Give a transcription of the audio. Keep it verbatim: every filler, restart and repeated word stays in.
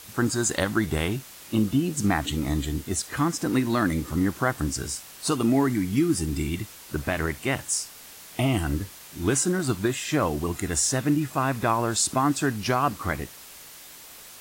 preferences every day? Indeed's matching engine is constantly learning from your preferences, so the more you use Indeed, the better it gets. And listeners of this show will get a seventy-five dollars sponsored job credit